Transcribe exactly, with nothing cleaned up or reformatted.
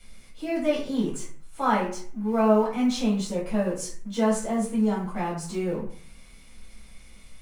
Here they eat, fight, grow, and change their coats, just as the young crabs do.